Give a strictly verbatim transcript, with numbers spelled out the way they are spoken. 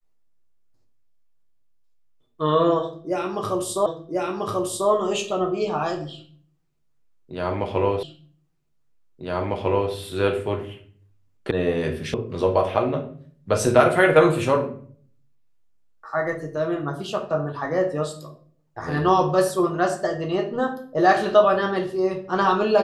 اه يا عم خلصانة قشطة، انا بيها عادي. يا عم خلاص. يا عم خلاص زي الفل. كان في شرم نظبط حالنا. بس انت عارف حاجه تعمل في شرم؟ حاجة تتعمل مفيش اكتر من الحاجات يا اسطى. احنا ايه؟ نقعد بس ونرستق دنيتنا. الاكل طبعا نعمل فيه ايه؟ انا هعمل لك